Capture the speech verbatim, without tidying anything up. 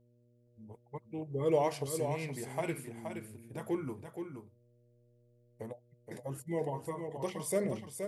برضه بقاله 10 سنين بيحارب في بيحارب في ده كله ده كله. كان ألفين وأربعتاشر 11 سنة.